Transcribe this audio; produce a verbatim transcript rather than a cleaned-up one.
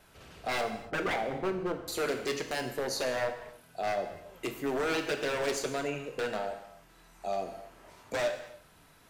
Um, but yeah, in terms of sort of DigiPen full sale, uh, if you're worried that they're a waste of money, they're not. Uh, but